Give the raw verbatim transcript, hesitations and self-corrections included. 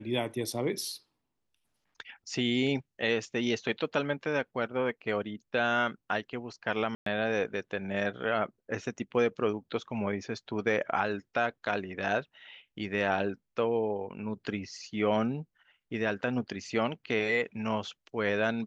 ya sabes. Sí, este, y estoy totalmente de acuerdo de que ahorita hay que buscar la manera de, de tener ah, ese tipo de productos, como dices tú, de alta calidad y de alto nutrición y de alta nutrición que nos puedan